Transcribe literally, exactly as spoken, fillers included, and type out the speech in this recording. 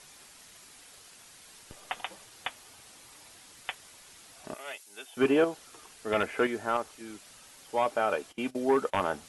Alright, in this video we're going to show you how to swap out a keyboard on a